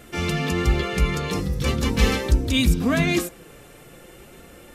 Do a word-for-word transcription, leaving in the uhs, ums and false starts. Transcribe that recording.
His grace